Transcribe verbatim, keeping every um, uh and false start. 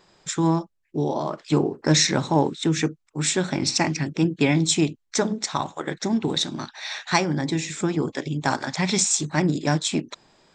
说我有的时候就是不是很擅长跟别人去争吵或者争夺什么，还有呢，就是说有的领导呢，他是喜欢你要去。